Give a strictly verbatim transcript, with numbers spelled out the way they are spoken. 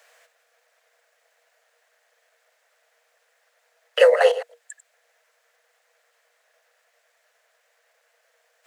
Qué guay.